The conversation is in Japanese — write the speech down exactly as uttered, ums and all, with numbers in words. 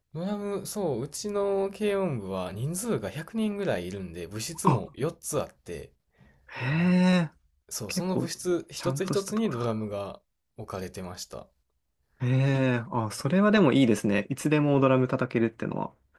ドラム、そう、うちの軽音部は人数がひゃくにんぐらいいるんで、部室あ、もよっつあって、へえ、そう、その部結構室ちゃんと一つ一つした。にドラムが置かれてました。へえ、あ、それはでもいいですね。いつでもドラム叩けるってのは。